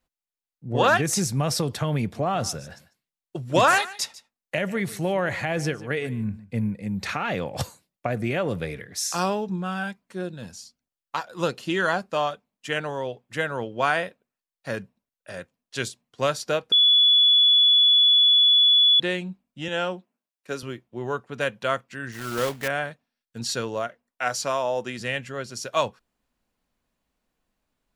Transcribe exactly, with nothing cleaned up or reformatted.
What? This is Muscle Tommy Plaza. What? It's, every floor has it written in, in tile by the elevators. Oh my goodness. I, look here, I thought General General Wyatt had had just plussed up the ding, you know, because we, we worked with that Doctor Giraud guy. And so like I saw all these androids. I said, oh,